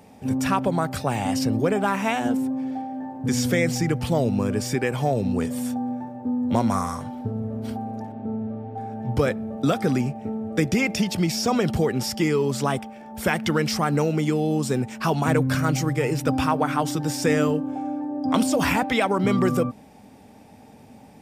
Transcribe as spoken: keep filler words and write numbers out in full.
the top of my class. And what did I have? This fancy diploma to sit at home with my mom. But luckily, they did teach me some important skills like factoring trinomials and how mitochondria is the powerhouse of the cell. I'm so happy I remember the